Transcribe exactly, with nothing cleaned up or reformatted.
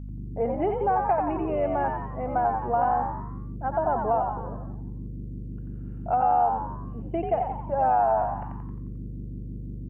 Is this knockout media in my in my line? I thought I blocked it. Um, think uh,